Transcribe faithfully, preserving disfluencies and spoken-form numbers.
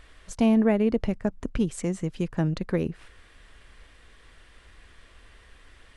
Stand ready to pick up the pieces if you come to grief.